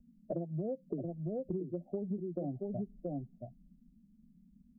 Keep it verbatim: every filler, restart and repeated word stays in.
Работы, работы, заходит солнце.